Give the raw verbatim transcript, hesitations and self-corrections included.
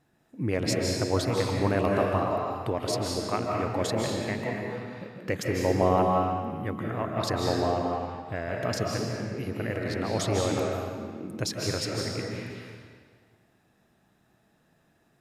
mielessäni, että voisi ikään kuin monella tapaa tuoda sinne mukaan, joko sinne ikään kuin tekstin lomaan, jonkin asian lomaan, tai sitten hiukan erillisenä osioina tässä kirjassa kuitenkin.